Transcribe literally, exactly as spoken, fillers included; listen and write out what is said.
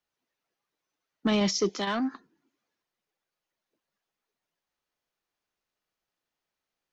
May I sit down?